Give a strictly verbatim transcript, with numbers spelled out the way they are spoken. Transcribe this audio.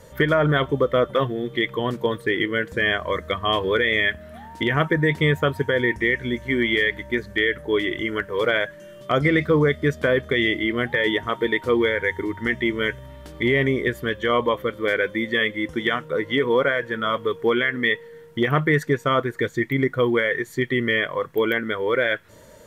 फ़िलहाल मैं आपको बताता हूँ कि कौन कौन से इवेंट्स हैं और कहाँ हो रहे हैं। यहाँ पे देखें, सबसे पहले डेट लिखी हुई है कि किस डेट को ये इवेंट हो रहा है। आगे लिखा हुआ है किस टाइप का ये इवेंट है। यहाँ पे लिखा हुआ है रिक्रूटमेंट इवेंट, यानी इसमें जॉब ऑफर्स वगैरह दी जाएंगी। तो यहाँ ये हो रहा है जनाब पोलैंड में। यहाँ पे इसके साथ इसका सिटी लिखा हुआ है, इस सिटी में और पोलैंड में हो रहा है।